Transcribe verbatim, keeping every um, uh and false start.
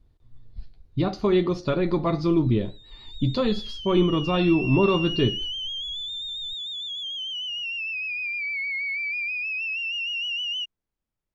Ja twojego starego bardzo lubię i to jest w swoim rodzaju morowy typ.